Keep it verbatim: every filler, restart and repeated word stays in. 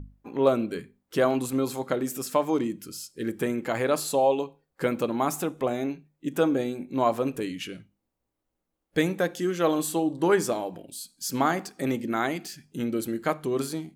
Lande, que é um dos meus vocalistas favoritos. Ele tem carreira solo, canta no Masterplan e também no Avantasia. Pentakill já lançou dois álbuns, Smite and Ignite, em dois mil e quatorze,